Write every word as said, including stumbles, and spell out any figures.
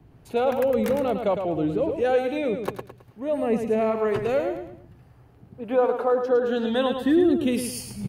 Stuff? Oh, you don't have cup holders. Oh, yeah, you do. Real nice to have right there. We do have a car charger in the middle too, in case